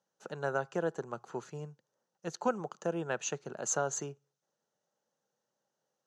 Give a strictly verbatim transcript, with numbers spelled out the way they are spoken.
فإن ذاكرة المكفوفين تكون مقترنة بشكل أساسي